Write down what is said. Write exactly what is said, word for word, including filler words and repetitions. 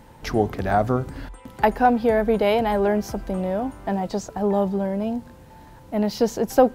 Ritual cadaver. I come here every day and I learn something new, and I just, I love learning. And it's just, it's so